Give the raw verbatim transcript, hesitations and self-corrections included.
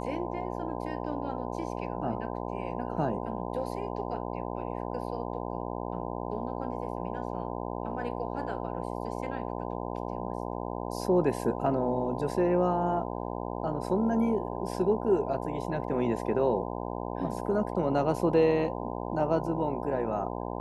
全然その中東のあの知識があまりなくて、なんかあはい。の女性とかってやっぱり服装とか、あのどんな感じです？皆さん、あんまりこう肌が露出してない服とか着てました？そうです。あの、女性は、あの、そんなにすごく厚着しなくてもいいですけど、まあ、はい。少なくとも長袖、長ズボンくらいは